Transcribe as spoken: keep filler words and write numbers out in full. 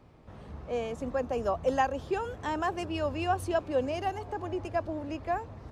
Eh, cincuenta y dos. En la región, además de Biobío, ha sido pionera en esta política pública.